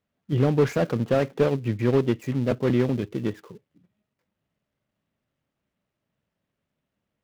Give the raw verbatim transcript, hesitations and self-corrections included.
Il embaucha comme directeur du bureau d'études Napoléon de Tédesco.